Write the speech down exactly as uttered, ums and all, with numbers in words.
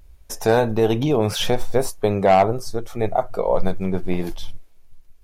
Der Regierungschef Westbengalens wird von den Abgeordneten gewählt.